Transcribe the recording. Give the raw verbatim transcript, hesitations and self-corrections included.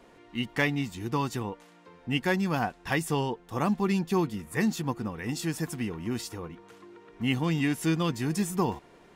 いっかいに柔道場、にかいには体操、トランポリン競技全種目の練習設備を有しており、日本有数の充実度を